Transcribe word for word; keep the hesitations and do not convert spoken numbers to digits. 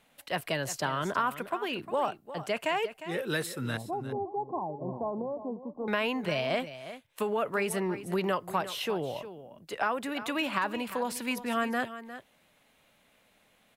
Afghanistan, Afghanistan after probably, after probably what, what, a decade? A decade? Yeah, less than that. Less than that. And so America's just remained there. For what reason, for what reason we're not quite we're not sure. Quite sure. Do, oh, do, we, do we have any philosophies behind that? Behind that?